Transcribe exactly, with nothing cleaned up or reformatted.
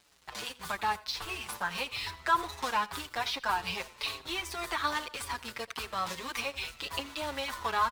एक बटा छह हिस्सा है कम खुराकी का शिकार है। ये सूरत हाल इस हकीकत के बावजूद है कि इंडिया में खुराक